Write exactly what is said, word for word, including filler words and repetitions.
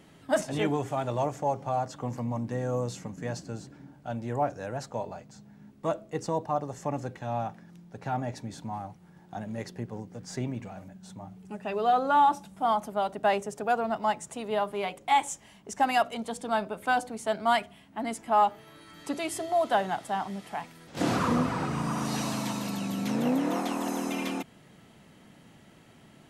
And you will find a lot of Ford parts coming from Mondeos, from Fiestas, and you're right, they're Escort lights. But it's all part of the fun of the car. The car makes me smile, and it makes people that see me driving it smile. OK, well, our last part of our debate as to whether or not Mike's T V R V eight S is coming up in just a moment. But first, we sent Mike and his car to do some more donuts out on the track.